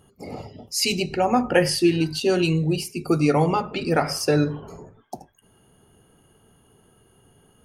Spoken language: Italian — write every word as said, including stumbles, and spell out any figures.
Si diploma presso il Liceo linguistico di Roma P. Russell.